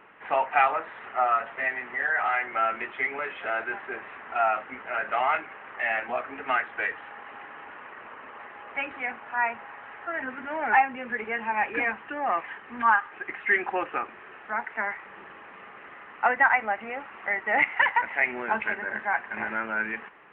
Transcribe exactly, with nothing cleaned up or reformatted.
Salt Palace, uh, standing here. I'm uh, Mitch English. Uh, this is uh, uh, Dawn, and welcome to MySpace. Thank you. Hi. Hi, how's it going? I'm doing pretty good. How about you? Good stuff. Mwah. Extreme close-up. Rockstar. Oh, is that I love you? Or is it? That's hang loose okay, right there. And then I love you.